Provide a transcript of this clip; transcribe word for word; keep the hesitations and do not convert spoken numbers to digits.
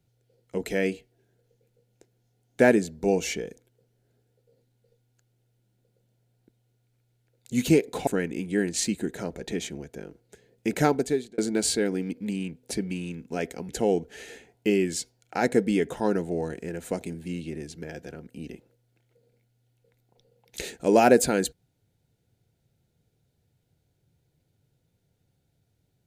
Okay? That is bullshit. You can't call a friend and you're in secret competition with them. And competition doesn't necessarily need to mean, like I'm told, is I could be a carnivore and a fucking vegan is mad that I'm eating. A lot of times